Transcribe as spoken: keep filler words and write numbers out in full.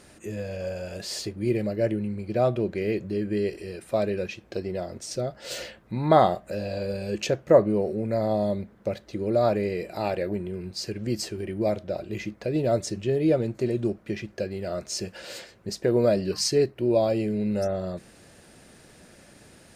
eh, seguire magari un immigrato che deve eh, fare la cittadinanza, ma eh, c'è proprio una particolare area, quindi un servizio che riguarda le cittadinanze, genericamente le doppie cittadinanze. Mi spiego meglio: se tu hai una